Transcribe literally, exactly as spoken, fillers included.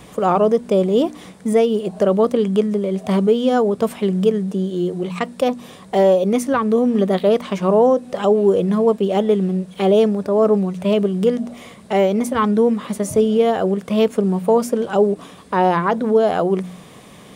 في الأعراض التالية زي اضطرابات الجلد الالتهابية وطفح الجلد والحكة، آه الناس اللي عندهم لدغات حشرات أو إن هو بيقلل من آلام وتورم والتهاب الجلد، آه الناس اللي عندهم حساسية أو التهاب في المفاصل أو آه عدوى أو